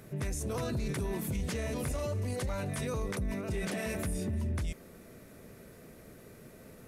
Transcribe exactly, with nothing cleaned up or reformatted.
There's no need to fidget. No, no, Pantio, Janet.